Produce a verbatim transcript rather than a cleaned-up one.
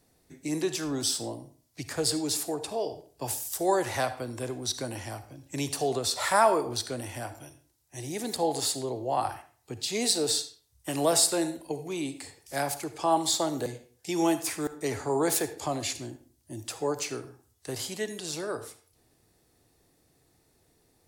into Jerusalem because it was foretold before it happened that it was going to happen. And he told us how it was going to happen. And he even told us a little why. But Jesus, in less than a week after Palm Sunday, he went through a horrific punishment and torture that he didn't deserve.